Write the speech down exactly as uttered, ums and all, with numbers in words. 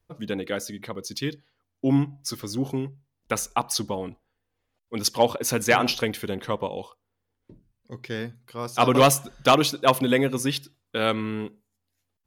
wieder eine geistige Kapazität, um zu versuchen, das abzubauen. Und es braucht, ist halt sehr anstrengend für deinen Körper auch. Okay, krass. Aber, aber du hast dadurch auf eine längere Sicht ähm,